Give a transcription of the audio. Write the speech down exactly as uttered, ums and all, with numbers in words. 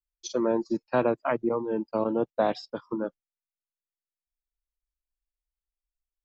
من زودتر از ایام امتحانات درس بخونم.